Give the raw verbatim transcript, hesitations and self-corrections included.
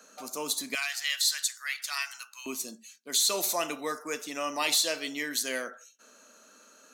with those two guys. They have such a great time in the booth, and they're so fun to work with. You know, in my seven years there,